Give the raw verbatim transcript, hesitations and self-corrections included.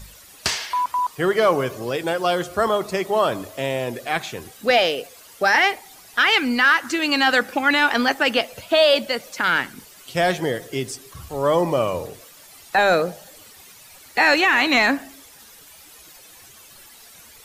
Here we go with Late Night Liars promo, take one, and action. Wait, what? I am not doing another porno unless I get paid this time. Cashmere, it's promo. Oh. Oh, yeah, I know.